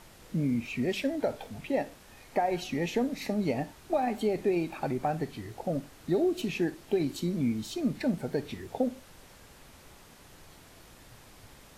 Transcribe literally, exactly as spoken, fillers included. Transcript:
女学生的图片。该学生声言，外界对塔利班的指控，尤其是对其女性政策的指控，